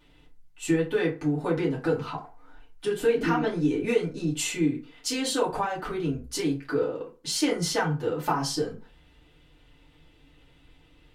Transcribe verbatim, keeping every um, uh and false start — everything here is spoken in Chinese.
绝对不会变得更好。就所以他们也愿意去接受 quiet quitting 这个现象的发生。